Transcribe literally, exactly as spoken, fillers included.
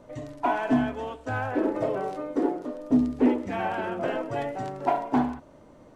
Para gozarlo de cada